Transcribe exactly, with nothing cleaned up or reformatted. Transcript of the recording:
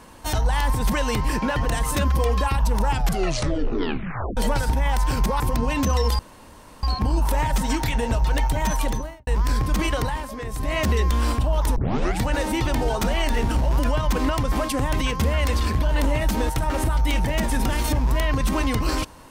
Alas, it's really never that simple. Dodging raptors, running past, rock from windows. Move fast so you can end up in the casket, planning to be the last man standing. Hard to reach when there's even more landing. Overwhelming numbers, but you have the advantage. Gun enhancements, time to stop the advances. Maximum damage when you